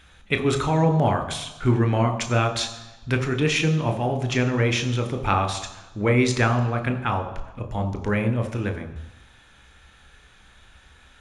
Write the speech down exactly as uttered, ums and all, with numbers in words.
It was Karl Marx who remarked that the tradition of all the generations of the past weighs down like an Alp upon the brain of the living.